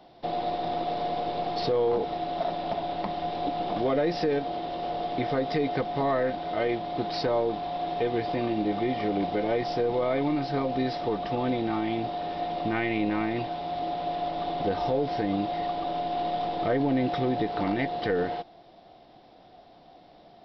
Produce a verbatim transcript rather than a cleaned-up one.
So what I said, if I take apart, I could sell everything individually, but I said, well, I want to sell this for twenty-nine ninety-nine, the whole thing. I want to include the connector.